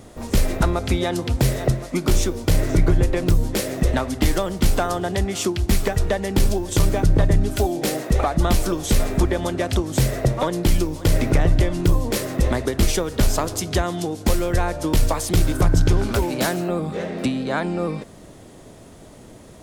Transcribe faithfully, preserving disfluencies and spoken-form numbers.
I'm a piano. We go show, we go let them know. Now we dey run the town and any show bigger than any woe, stronger than any foe. Badman flows, put them on their toes, on the low, the girl them know. My bed is short, South Jamo, Colorado, pass me the fatty don't go. I'm a piano, piano.